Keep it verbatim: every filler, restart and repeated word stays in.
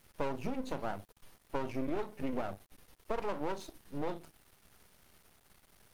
pel juny serrat, pel juliol trillat, per l'agost mot